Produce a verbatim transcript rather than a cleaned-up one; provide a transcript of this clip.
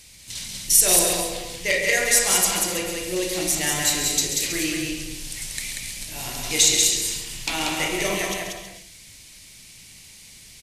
So their, their response really, really comes down to, to three uh, issues um, that you don't have to